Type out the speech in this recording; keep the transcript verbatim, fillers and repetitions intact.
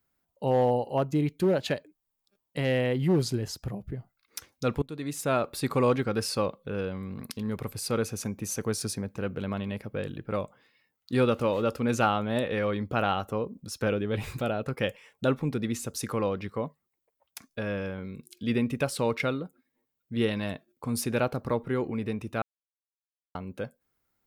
o, o addirittura, cioè, è useless proprio. Dal punto di vista psicologico, adesso ehm, il mio professore, se sentisse questo, si metterebbe le mani nei capelli, però io ho dato, ho dato un esame e ho imparato, spero di aver imparato, che dal punto di vista psicologico ehm, l'identità social viene considerata proprio un'identità